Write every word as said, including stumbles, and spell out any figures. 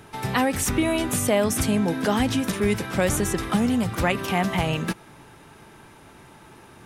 Our experienced sales team will guide you through the process of owning a great campaign.